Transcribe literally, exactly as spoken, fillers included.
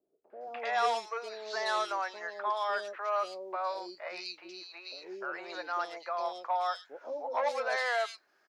Hell moves sound on your car, truck, boat, A T V, or even on your golf cart. Over there